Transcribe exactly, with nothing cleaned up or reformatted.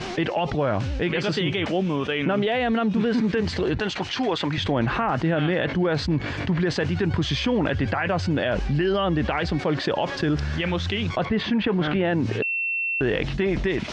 et oprør. Ikke? Altså, det ikke er i rummet, det Nå, men ja, ja, men du ved sådan, den, stru- den struktur, som historien har, det her med, at du er sådan, du bliver sat i den position, at det er dig, der sådan er lederen, det er dig, som folk ser op til. Ja, måske. Og det synes jeg måske ja. er en... Øh, ved jeg ikke. Det, det,